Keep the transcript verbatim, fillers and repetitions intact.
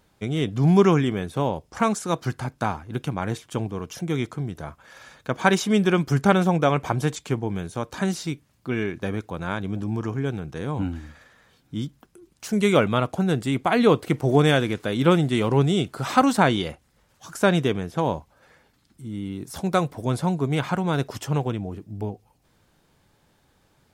이 눈물을 흘리면서 프랑스가 불탔다 이렇게 말했을 정도로 충격이 큽니다. 그러니까 파리 시민들은 불타는 성당을 밤새 지켜보면서 탄식을 내뱉거나 아니면 눈물을 흘렸는데요. 음. 이 충격이 얼마나 컸는지 빨리 어떻게 복원해야 되겠다 이런 이제 여론이 그 하루 사이에 확산이 되면서 이 성당 복원 성금이 하루 만에 구천억 원이 모, 뭐